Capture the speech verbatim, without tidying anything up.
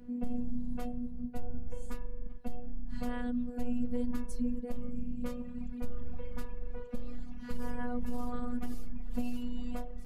I'm leaving today. I wanna be